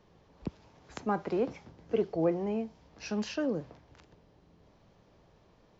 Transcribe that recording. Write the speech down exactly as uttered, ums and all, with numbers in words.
смотреть прикольные шиншиллы